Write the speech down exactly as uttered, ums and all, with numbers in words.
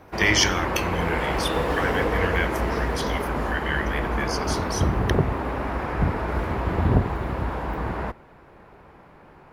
Deja Communities were private internet forums offered primarily to businesses.